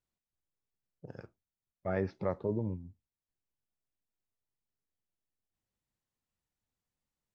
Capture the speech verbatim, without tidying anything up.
Faz pra todo mundo.